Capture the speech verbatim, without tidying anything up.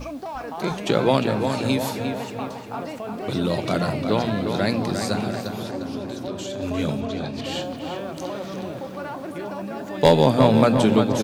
یک جوان حیف و لاغرندام رنگ زرد می‌آمدش. بابا هم آمد جلو